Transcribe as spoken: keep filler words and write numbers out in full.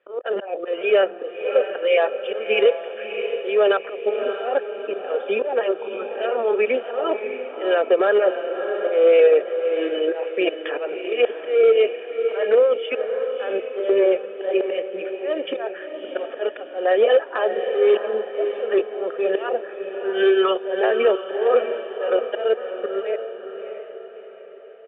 Todas las medidas de reacción directa iban a profundizar y nos iban a encontrar movilizados en las semanas eh, la fiesta. Ante este anuncio, ante la inexistencia de la oferta salarial, ante el intento de congelar los salarios por tercer mes